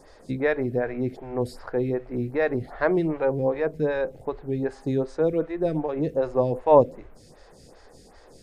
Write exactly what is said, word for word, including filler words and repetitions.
دیگری در یک نسخه دیگری همین روایت خطبه سی و سه رو دیدم با یه اضافاتی.